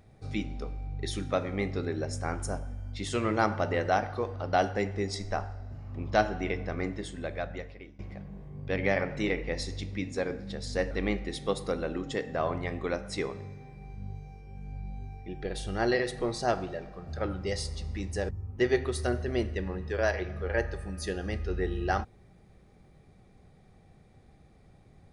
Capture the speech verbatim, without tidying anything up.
fitto e sul pavimento della stanza ci sono lampade ad arco ad alta intensità, puntate direttamente sulla gabbia acrilica, per garantire che S C P zero diciassette è mente esposto alla luce da ogni angolazione. Il personale responsabile al controllo di S C P zero deve costantemente monitorare il corretto funzionamento delle lampade